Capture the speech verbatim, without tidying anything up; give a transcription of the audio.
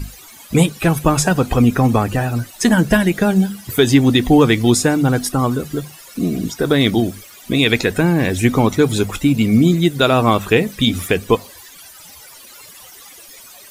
Mais quand vous pensez à votre premier compte bancaire, tu sais, dans le temps à l'école, là, vous faisiez vos dépôts avec vos scènes dans la petite enveloppe, là. Hum, c'était bien beau. Mais avec le temps, ce vieux compte-là vous a coûté des milliers de dollars en frais, puis vous faites pas.